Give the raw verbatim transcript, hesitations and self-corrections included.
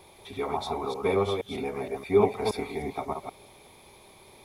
idiomas europeos y le mereció prestigio internacional.